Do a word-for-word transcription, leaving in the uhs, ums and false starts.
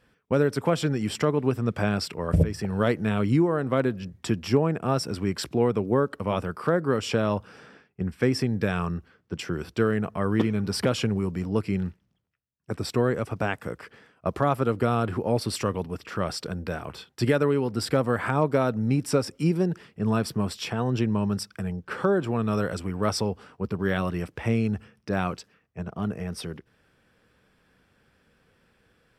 Whether it's a question that you've struggled with in the past or are facing right now, you are invited to join us as we explore the work of author Craig Groeschel in Facing Down the Truth. During our reading and discussion, we will be looking at the story of Habakkuk, a prophet of God who also struggled with trust and doubt. Together, we will discover how God meets us even in life's most challenging moments and encourage one another as we wrestle with the reality of pain, doubt, and unanswered